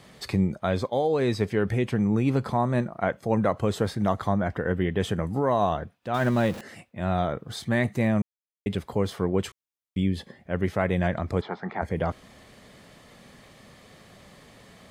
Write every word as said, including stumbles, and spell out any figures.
Can, as always, if you're a patron, leave a comment at forum dot post wrestling dot com after every edition of Raw, Dynamite, uh, SmackDown, of course, for which we use every Friday night on post wrestling cafe dot com.